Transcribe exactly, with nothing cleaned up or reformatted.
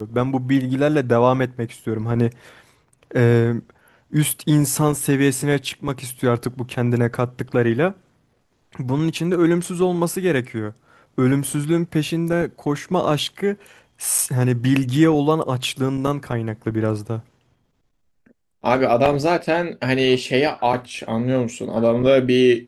Ben bu bilgilerle devam etmek istiyorum. Hani e, üst insan seviyesine çıkmak istiyor artık bu kendine kattıklarıyla. Bunun için de ölümsüz olması gerekiyor. Ölümsüzlüğün peşinde koşma aşkı s- hani bilgiye olan açlığından kaynaklı biraz da. Abi adam zaten hani şeye aç, anlıyor musun? Adamda bir